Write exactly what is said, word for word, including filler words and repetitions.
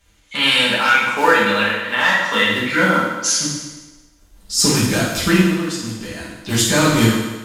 And I'm Corey Miller, and I play the drums. So we've got three members in the band. There's got to be a